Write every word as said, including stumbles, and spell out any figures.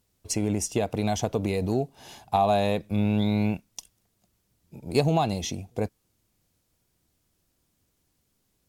civilisti a prináša to biedu, ale mm, je humánnejší.